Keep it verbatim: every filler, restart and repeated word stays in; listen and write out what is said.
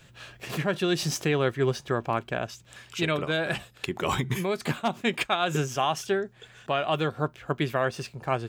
Congratulations, Taylor, if you listen to our podcast. Check you know, the keep going. Most common cause is zoster, but other herp- herpes viruses can cause